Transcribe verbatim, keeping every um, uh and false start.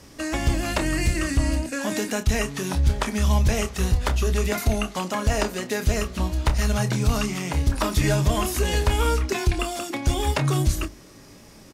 En tête à tête, tu me rends bête. Je deviens fou quand t'enlèves tes vêtements. Elle m'a dit oh yeah, quand tu avances lentement.